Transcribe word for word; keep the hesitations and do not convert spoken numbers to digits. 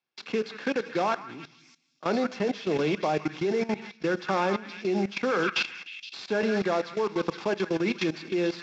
kids could have gotten unintentionally by beginning their time in church studying God's Word with a Pledge of Allegiance is